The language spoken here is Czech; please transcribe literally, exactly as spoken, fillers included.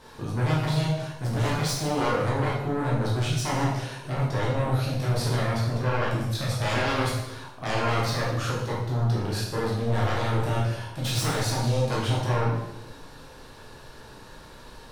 Zběžářství rouleku nebo zběžícího, tam to je jednoduchý, tam se dá zkontrolovat i třeba spářenost, ale třeba tu shoptopu, to, kde se to rozbíjí na varianty, ty čísla nesedí, takže to